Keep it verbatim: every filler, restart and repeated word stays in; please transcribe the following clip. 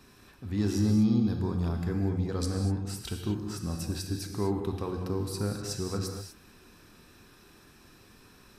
Věznění nebo nějakému výraznému střetu s nacistickou totalitou se Silvestr